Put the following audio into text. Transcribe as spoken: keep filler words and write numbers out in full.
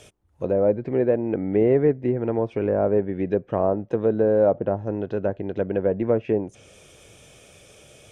හොඳයි වෛද්‍යතුමනි දැන් මේ වෙද්දී එහෙමනම් ඕස්ට්‍රේලියාවේ විවිධ ප්‍රාන්තවල අපිට අහන්නට දකින්නට ලැබෙන වැඩි වශයෙන්